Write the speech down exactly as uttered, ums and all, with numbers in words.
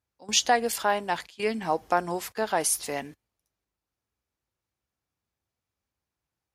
umsteigefrei nach Kielen Hauptbahnhof gereist werden.